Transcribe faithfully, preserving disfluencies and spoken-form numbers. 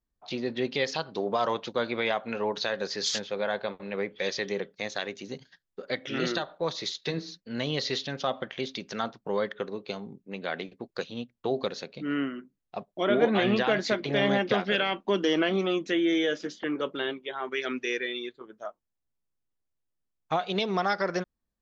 चीजें जो है कि ऐसा दो बार हो चुका कि भाई आपने रोड साइड असिस्टेंस वगैरह का हमने भाई पैसे दे रखे हैं सारी चीजें, तो एटलीस्ट हम्म। आपको असिस्टेंस नहीं, असिस्टेंस आप एटलीस्ट इतना तो प्रोवाइड कर दो कि हम अपनी गाड़ी को कहीं टो कर सकें। हम्म। अब और वो अगर नहीं कर अनजान सिटी सकते में मैं हैं तो क्या फिर करूं। आपको देना ही नहीं चाहिए ये असिस्टेंट का प्लान कि हाँ भाई हम दे रहे हैं ये सुविधा। हाँ, इन्हें मना कर देना